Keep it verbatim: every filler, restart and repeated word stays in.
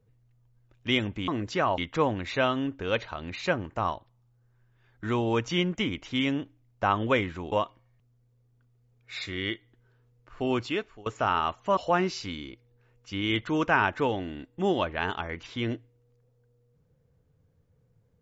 令彼奉教以众生得成圣道。汝今谛听，当为汝。十普觉菩萨奉欢喜，及诸大众默然而听。